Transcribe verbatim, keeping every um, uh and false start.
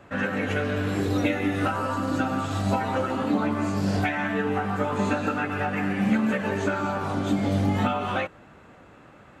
In thousands of sparkling lights and electromagnetic musical sounds.